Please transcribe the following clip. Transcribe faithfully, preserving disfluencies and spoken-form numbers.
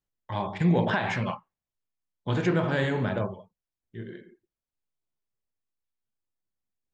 啊，苹果派是吗？我在这边好像也有买到过。有